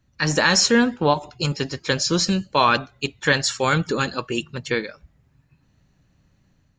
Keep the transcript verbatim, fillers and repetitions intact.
As the astronaut walked into the translucent pod, it transformed to an opaque material.